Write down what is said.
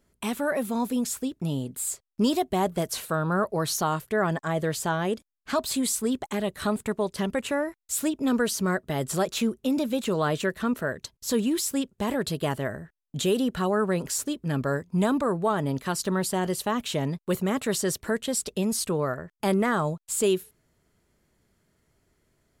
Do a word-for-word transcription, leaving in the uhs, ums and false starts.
ever-evolving sleep needs. Need a bed that's firmer or softer on either side? Helps you sleep at a comfortable temperature? Sleep Number Smart Beds let you individualize your comfort, so you sleep better together. J D Power ranks Sleep Number number one in customer satisfaction with mattresses purchased in-store. And now, save